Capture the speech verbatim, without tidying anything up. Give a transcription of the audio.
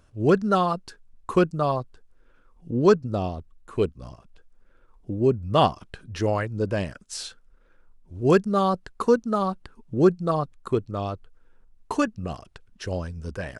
Would not, could not, would not, could not, would not join the dance. Would not, could not, would not, could not, could not join the dance.